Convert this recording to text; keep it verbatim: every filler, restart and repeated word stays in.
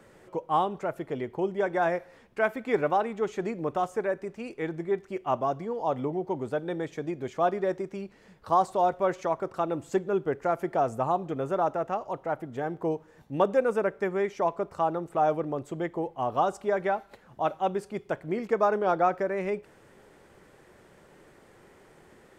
को आम ट्रैफिक के लिए खोल दिया गया है। ट्रैफिक की रवानी जो शदीद मुतासिर रहती थी, इर्द गिर्द की आबादियों और लोगों को गुजरने में शदीद दुश्वारी रहती थी। खास तौर पर शौकत खानम सिग्नल पर ट्रैफिक का अज़्दहाम जो नजर आता था और ट्रैफिक जैम को मद्देनजर रखते हुए शौकत खानम फ्लाईओवर मंसूबे को आगाज किया गया और अब इसकी तकमील के बारे में आगाह कर रहे हैं